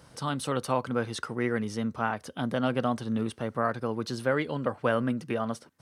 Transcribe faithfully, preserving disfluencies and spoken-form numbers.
time sort of talking about his career and his impact, and then I'll get on to the newspaper article, which is very underwhelming, to be honest.